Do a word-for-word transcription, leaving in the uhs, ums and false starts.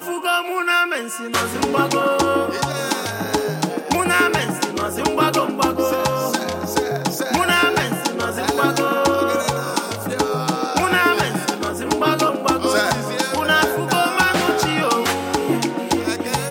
Fuga muna mensi no zimbago. Muna mensi no zimbago mbago. Muna mensi no zimbago. Muna mensi no zimbago mbago. Muna fugo manuchi yo.